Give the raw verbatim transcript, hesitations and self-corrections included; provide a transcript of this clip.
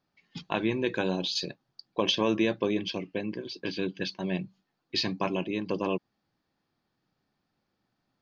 Havien de casar-se, qualsevol dia podien sorprendre'ls els del testament, i se'n parlarien tota l'Albufera.